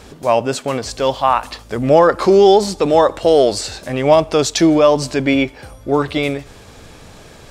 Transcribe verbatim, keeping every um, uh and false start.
while this one is still hot. The more it cools, the more it pulls, and you want those two welds to be working